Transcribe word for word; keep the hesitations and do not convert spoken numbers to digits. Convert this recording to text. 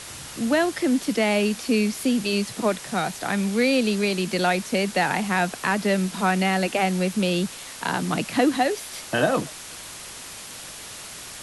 Welcome today to Seaview's podcast. I'm really, really delighted that I have Adam Parnell again with me, uh, my co-host. Hello.